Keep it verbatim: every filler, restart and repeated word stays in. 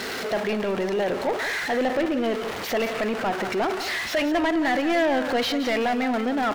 அப்படின்ற ஒரு இதில் இருக்கும். அதில் போய் நீங்கள் செலக்ட் பண்ணி பார்த்துக்கலாம். ஸோ இந்த மாதிரி நிறைய கொஷின்ஸ் எல்லாமே வந்து நான்